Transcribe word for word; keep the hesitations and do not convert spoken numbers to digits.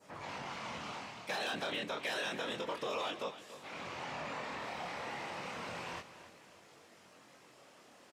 ¡Qué adelantamiento, qué adelantamiento por todo lo alto!